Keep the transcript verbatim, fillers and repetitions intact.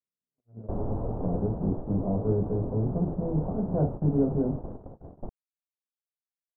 This is the operator for the functioning podcast studio here.